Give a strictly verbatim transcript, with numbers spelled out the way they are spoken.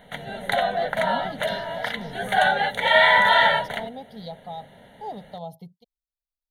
Toimekin jakaa huomattavasti